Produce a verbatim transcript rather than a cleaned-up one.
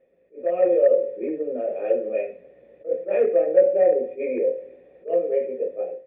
with all your reason or argument, but try to understand it serious. Don't make it a fight.